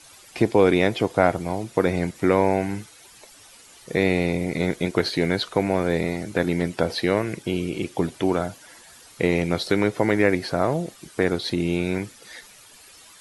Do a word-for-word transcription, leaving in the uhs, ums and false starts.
que podrían chocar, ¿no? Por ejemplo, eh, en, en cuestiones como de, de alimentación y, y cultura. Eh, no estoy muy familiarizado, pero sí